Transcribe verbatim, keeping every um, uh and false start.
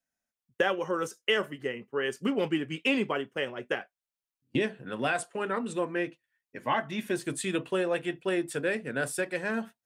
that will hurt us every game, Perez. We won't be to beat anybody playing like that. Yeah, and the last point I'm just going to make, if our defense continue to play like it played today in that second half,